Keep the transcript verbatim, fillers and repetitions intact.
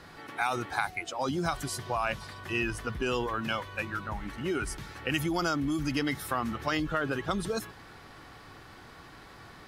out of the package. All you have to supply is the bill or note that you're going to use. And if you want to move the gimmick from the playing card that it comes with,